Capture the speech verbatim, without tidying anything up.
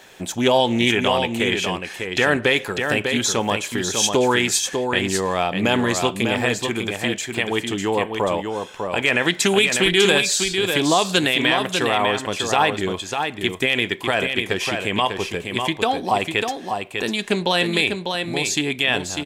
We all need it on occasion. Darren Baker, Darren thank Baker, you so much for your so stories, stories and your uh, and memories your, uh, looking memories ahead looking to the future. Can't wait till you're a pro. pro. Again, every two weeks Again, every we do this. We do if you love the name Amateur Hour as much as I do, give Danny the credit because she came up with it. If you don't like it, then you can blame me. We'll see you again.